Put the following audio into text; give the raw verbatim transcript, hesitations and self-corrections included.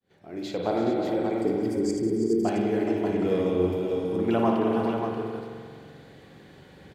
आणि शबानाने कधी फेस्टिवलमध्ये पाहिली आणि मग उर्मिला मातोंडकर